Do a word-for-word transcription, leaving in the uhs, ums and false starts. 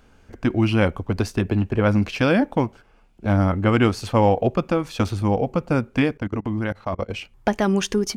ты уже в какой-то степени привязан к человеку, э, говорю со своего опыта, все со своего опыта, ты это, грубо говоря, хаваешь. Потому что у тебя